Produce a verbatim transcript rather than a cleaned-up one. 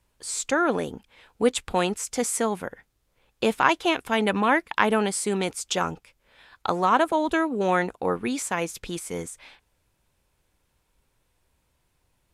sterling, which points to silver. If I can't find a mark, I don't assume it's junk. A lot of older, worn, or resized pieces